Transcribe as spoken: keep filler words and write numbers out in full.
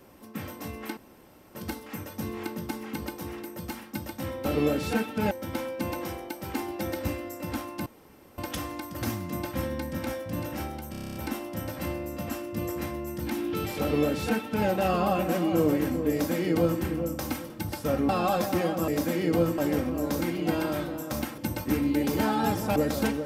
സർവശക്തനാണല്ലോ എന്റെ ദൈവം, സർവാദ്യമായ ദൈവമയൊന്നുമില്ല, ഇല്ലില്ല സർവശക്തി